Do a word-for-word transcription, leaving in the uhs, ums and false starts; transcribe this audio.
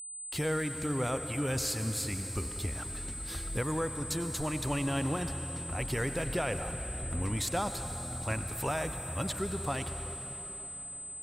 Carried throughout U S M C boot camp. Everywhere Platoon twenty twenty-nine went, I carried that guide on. And when we stopped, planted the flag, unscrewed the pike,